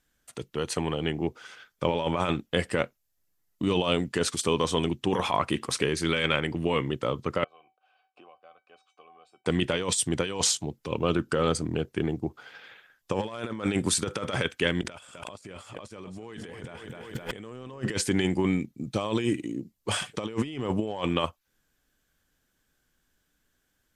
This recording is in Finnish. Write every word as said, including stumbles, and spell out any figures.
että semmoinen niin kuin, tavallaan vähän ehkä jollain keskustelutasolla niin kuin turhaakin, koska ei sille enää niin kuin voi mitään. Totta kai on kiva käydä keskustelua myös, että mitä jos, mitä jos, mutta mä tykkään yleensä miettiä niin kuin, tavallaan enemmän niin kuin sitä tätä hetkeä, mitä asia, asialle voi tehdä. Ja noi on oikeasti, niin kuin, tää oli, tää oli jo viime vuonna,